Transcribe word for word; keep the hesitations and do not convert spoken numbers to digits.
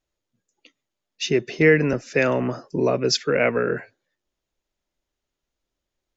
She appeared in the film "Love Is Forever".